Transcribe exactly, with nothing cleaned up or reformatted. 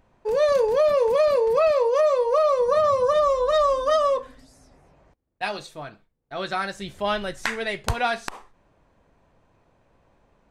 That was fun. That was honestly fun. Let's see where they put us.